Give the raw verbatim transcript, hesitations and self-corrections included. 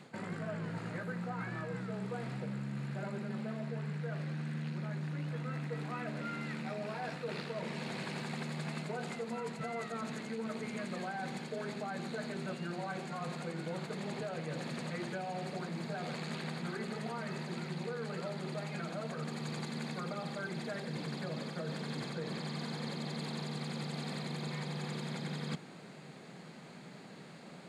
Every time I was so thankful that I was in a Bell forty-seven. When I speak to groups of pilots, I will ask those folks, what's the most helicopter you want to be in the last forty-five seconds of your life possibly? Most of them will tell you, a Bell forty-seven. The reason why is because you literally hold the thing in a hover for about thirty seconds until it starts to descend.